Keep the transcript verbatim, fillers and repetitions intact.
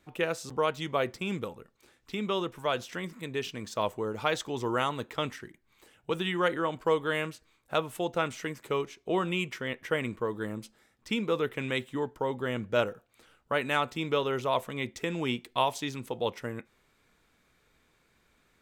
podcast is brought to you by TeamBuildr. TeamBuildr provides strength and conditioning software at high schools around the country. Whether you write your own programs, have a full-time strength coach, or need tra- training programs, TeamBuildr can make your program better. Right now, TeamBuildr is offering a ten-week off-season football training.